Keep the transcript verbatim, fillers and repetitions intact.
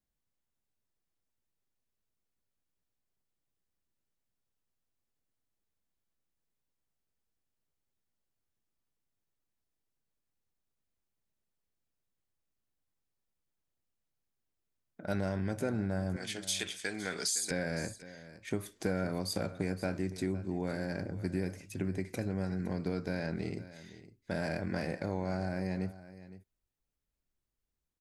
انا عامه ما شفتش الفيلم، بس آه، شفت آه، وثائقيات على اليوتيوب وفيديوهات كتير بتتكلم عن الموضوع ده يعني. ما ما هو يعني